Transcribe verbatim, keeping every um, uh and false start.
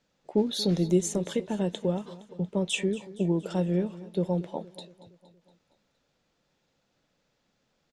Coups sont des dessins préparatoires aux peintures ou aux gravures de Rembrandt.